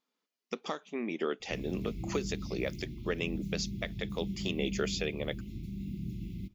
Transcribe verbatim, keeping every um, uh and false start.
The parking meter attendant looked quizzically at the grinning, bespectacled teenager sitting in a